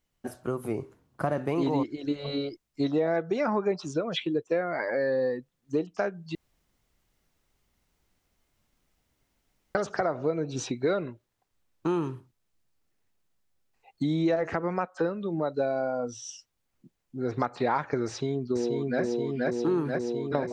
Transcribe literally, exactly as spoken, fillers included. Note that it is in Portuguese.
pra eu ver. O cara é bem Ele, gordo. ele, ele é bem arrogantezão, acho que ele até. É, dele tá de. Aquelas caravanas de cigano. Hum. E acaba matando uma das, das matriarcas, assim, do. Sim, né, sim, né, sim, né, sim, né,